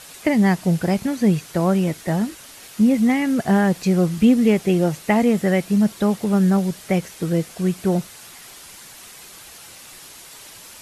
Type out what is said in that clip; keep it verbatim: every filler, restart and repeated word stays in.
страна. Конкретно за историята, ние знаем, а, че в Библията и в Стария Завет има толкова много текстове, които